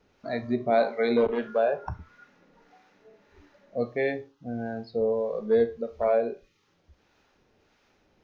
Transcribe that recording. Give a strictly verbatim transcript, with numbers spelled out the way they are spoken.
exit file reloaded by. Okay, uh, so wait the file.